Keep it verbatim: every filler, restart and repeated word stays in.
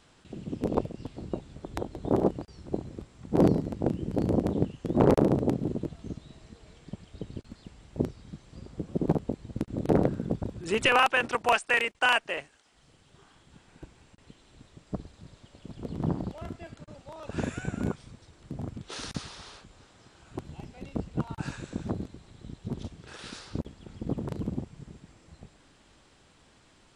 Zi ceva pentru posteritate! Foarte frumos! Ai venit și la...